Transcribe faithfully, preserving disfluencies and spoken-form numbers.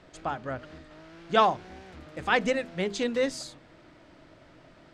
spot, bro. Y'all, if I didn't mention this,